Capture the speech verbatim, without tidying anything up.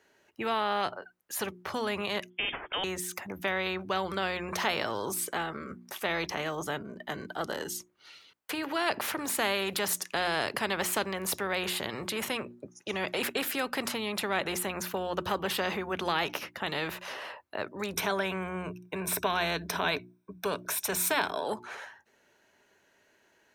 you are sort of pulling it these kind of very well-known tales, um, fairy tales and, and others. If you work from, say, just a kind of a sudden inspiration, do you think, you know, if, if you're continuing to write these things for the publisher who would like kind of uh, retelling inspired type books to sell,